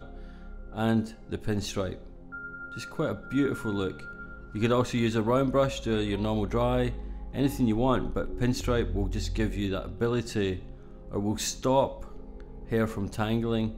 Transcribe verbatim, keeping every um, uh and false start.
and the pinstripe. Just quite a beautiful look. You could also use a round brush to your normal dry, anything you want, but pinstripe will just give you that ability, or will stop hair from tangling